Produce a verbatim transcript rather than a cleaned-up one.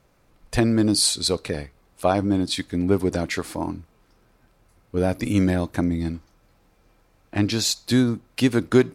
Ten minutes is okay. Five minutes you can live without your phone, without the email coming in. And just do, give a good